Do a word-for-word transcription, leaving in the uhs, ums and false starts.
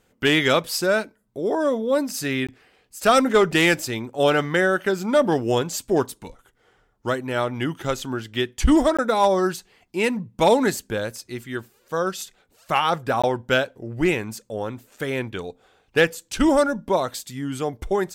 Big upset or a one seed, it's time to go dancing on America's number one sportsbook. Right now, new customers get two hundred dollars in bonus bets if your first five dollar bet wins on FanDuel. That's two hundred bucks to use on points